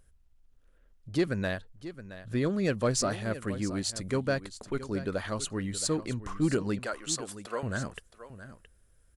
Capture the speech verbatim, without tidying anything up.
Given that, given that, the only advice I have for you is to go back quickly to the house where you so imprudently got yourself thrown out.